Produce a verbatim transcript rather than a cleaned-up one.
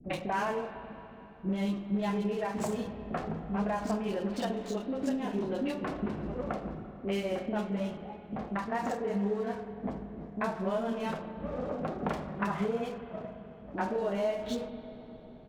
¿Qué tal? Mi, mi amiga aquí, um abraço, amiga, não tinha dito só que você me ajuda, viu? É, também, na Casa Ternura, a Vânia, a Rê, a Gorete,